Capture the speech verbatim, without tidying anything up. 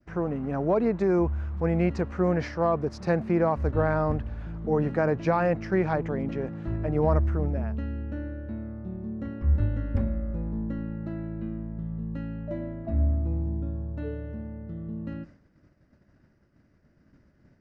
Pruning, you know, what do you do when you need to prune a shrub that's ten feet off the ground, or you've got a giant tree hydrangea and you want to prune that?